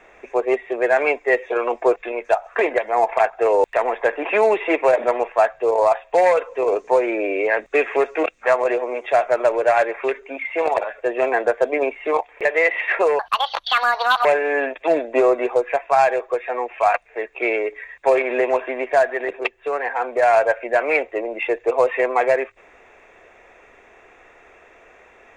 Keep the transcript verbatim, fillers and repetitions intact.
potesse veramente essere un'opportunità. Quindi abbiamo fatto, siamo stati chiusi, poi abbiamo fatto a sport, poi per fortuna abbiamo ricominciato a lavorare fortissimo, la stagione è andata benissimo e adesso, adesso siamo di nuovo al dubbio di cosa fare o cosa non fare, perché poi l'emotività delle persone cambia rapidamente, quindi certe cose magari